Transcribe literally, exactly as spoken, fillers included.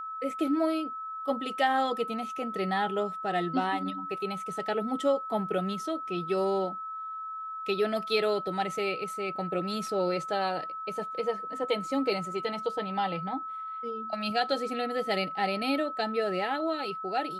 Es que es muy complicado, que tienes que entrenarlos para el baño, Ujú. que tienes que sacarlos mucho compromiso, que yo, que yo no quiero tomar ese, ese compromiso o esta, esa, esa, esa atención que necesitan estos animales, ¿no? Sí. Con mis gatos sí simplemente es aren- arenero, cambio de agua y jugar y,